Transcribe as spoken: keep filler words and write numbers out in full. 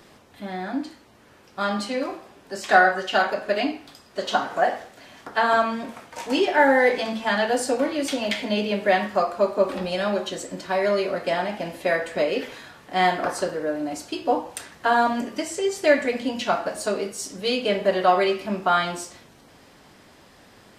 And onto the star of the chocolate pudding, the chocolate. Um, we are in Canada, so we're using a Canadian brand called Coco Camino, which is entirely organic and fair trade, and also they're really nice people. Um, this is their drinking chocolate, so it's vegan, but it already combines